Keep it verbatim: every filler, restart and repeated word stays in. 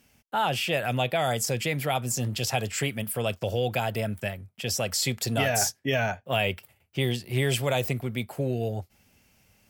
ah, shit. I'm like, all right, so James Robinson just had a treatment for like the whole goddamn thing. Just like soup to nuts. Yeah, yeah. Like, here's here's what I think would be cool.